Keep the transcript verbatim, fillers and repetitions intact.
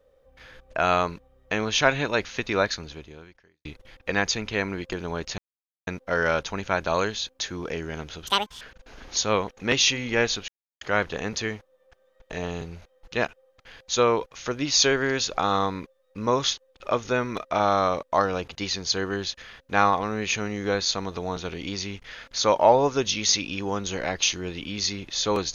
Um, and let's try to hit like fifty likes on this video. That'd be crazy. And at ten K, I'm gonna be giving away ten or uh, twenty-five dollars to a random subscriber. So make sure you guys subscribe to enter. And yeah. So for these servers, um, most of them uh, are like decent servers. Now I'm going to be showing you guys some of the ones that are easy. So all of the G C E ones are actually really easy. So is